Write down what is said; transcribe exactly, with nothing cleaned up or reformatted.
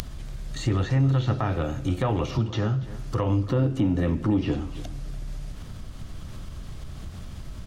Si la cendra s'apaga i cau la sutja, prompte tindrem pluja.